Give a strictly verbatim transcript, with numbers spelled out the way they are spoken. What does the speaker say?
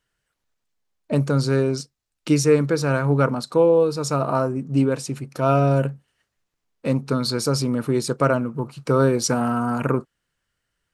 Entonces quise empezar a jugar más cosas, a, a di- diversificar. Entonces así me fui separando un poquito de esa rutina.